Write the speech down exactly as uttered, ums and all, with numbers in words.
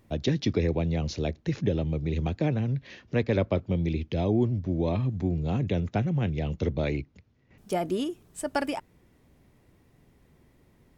Gajah juga hewan yang selektif dalam memilih makanan. Mereka dapat memilih daun, buah, bunga, dan tanaman yang terbaik. Jadi, seperti